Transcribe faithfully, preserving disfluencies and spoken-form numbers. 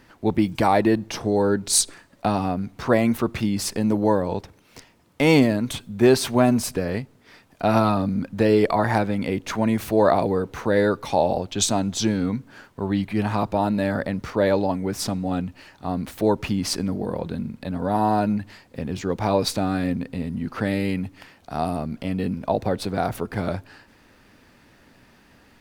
will be guided towards um, praying for peace in the world. And this Wednesday, um, they are having a twenty-four hour prayer call just on Zoom, where we can hop on there and pray along with someone um, for peace in the world, in, in Iran, in Israel, Palestine, in Ukraine, um, and in all parts of Africa.